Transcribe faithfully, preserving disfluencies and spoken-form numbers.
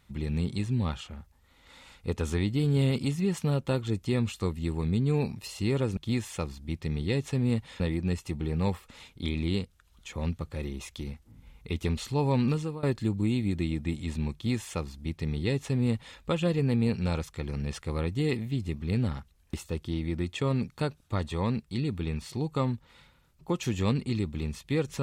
блины из Маша. Это заведение известно также тем, что в его меню все разновидности со взбитыми яйцами разновидности блинов или чон по-корейски. Этим словом называют любые виды еды из муки со взбитыми яйцами, пожаренными на раскаленной сковороде в виде блина. Есть такие виды чон, как паджон или блин с луком, кочуджон или блин с перцем,